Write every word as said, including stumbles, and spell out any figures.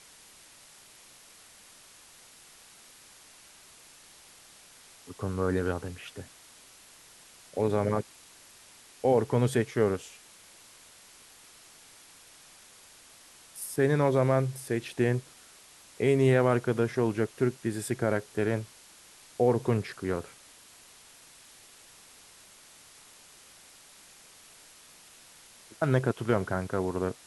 Orkun böyle bir adam işte. O zaman Orkun'u seçiyoruz. Senin o zaman seçtiğin en iyi ev arkadaşı olacak Türk dizisi karakterin Orkun çıkıyor. Ben de katılıyorum kanka burada.